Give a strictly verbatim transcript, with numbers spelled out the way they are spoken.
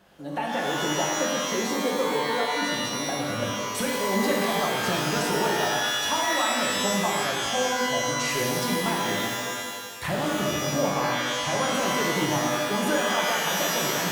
可能单价也会增加，这是全世界各国都要一起承担的成本。所以我们现在看到整个所谓的超完美风暴的通膨全境蔓延，台湾赌不过吗？台湾在这个地方，我们虽然大家还在这里安全